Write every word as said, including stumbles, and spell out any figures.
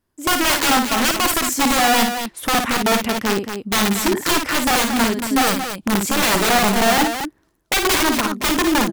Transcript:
जेब्ला खालामखांनाय बोसोरसेनो सरकारनि थाखाय बांसिन आय खाजोना होनो थिनो मोनसे लाइजाम हरो अब्ला आं बागदावदोंमोन।